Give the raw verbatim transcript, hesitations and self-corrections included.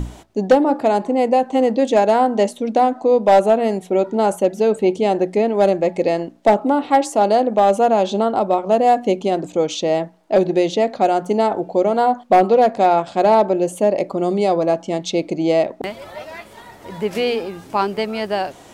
Di dema karantînê de tenê du caran destûr dan ku bazarên firotina sebze û fêkiyan dikin werin vekirin. Fatma heşt sal e li bazara jinan a Baxlerê fêkiyan difiroşe. Ew dibêje karantîna û korona bandoreka xerab li ser ekonomiya welatiyan çêkiriye. Divê pandemiya da